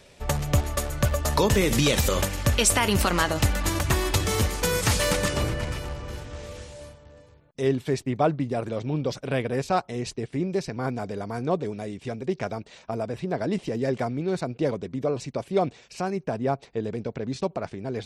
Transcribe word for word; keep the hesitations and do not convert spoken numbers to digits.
COPE Bierzo. Estar informado. El Festival Villar de los Mundos regresa este fin de semana de la mano de una edición dedicada a la vecina Galicia y al Camino de Santiago. Debido a la situación sanitaria, el evento previsto para finales